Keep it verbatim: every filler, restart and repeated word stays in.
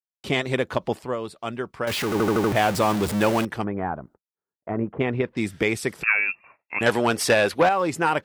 can't hit a couple throws under pressure with pads on with no one coming at him. And he can't hit these basic throws. And everyone says, well, he's not a